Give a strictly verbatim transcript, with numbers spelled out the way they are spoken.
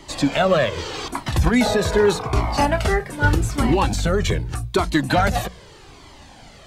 To L A. Three sisters. Jennifer, come on this way. One surgeon. Doctor Garth.